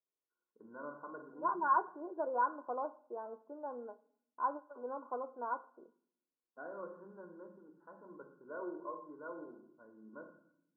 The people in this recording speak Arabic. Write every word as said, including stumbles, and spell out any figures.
انما محمد لا ما هنيدي. عادش يقدر يا عم، خلاص يعني السنة. عادل إمام خلاص ما عادش. ايوه سنا ماشي مش حاكم، بس لو قصدي لو هيمثل